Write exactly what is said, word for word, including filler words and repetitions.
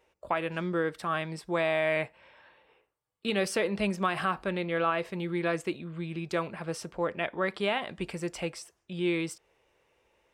quite a number of times where, you know, certain things might happen in your life and you realize that you really don't have a support network yet because it takes years.